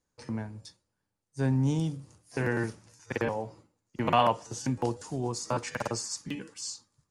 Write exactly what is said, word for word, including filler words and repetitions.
document, the Neanderthal developed simple tools such as spears.